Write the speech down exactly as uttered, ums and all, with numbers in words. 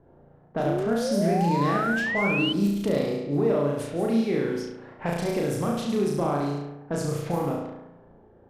that a person drinking an average quantity each day will, in forty years, have taken as much into his body as would form a